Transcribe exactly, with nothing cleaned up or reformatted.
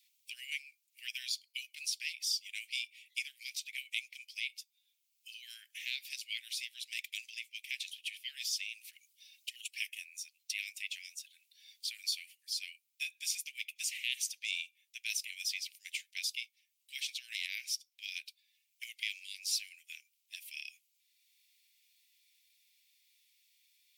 throwing where there's open space. You know, he either wants to go incomplete or have his wide receivers make unbelievable catches, which you've already seen from George Pickens and Deontay Johnson and so on and so forth. So th- this is the week. This has to be the best game of the season for Mitch Trubisky. Questions already asked, but it would be a monsoon of them if uh,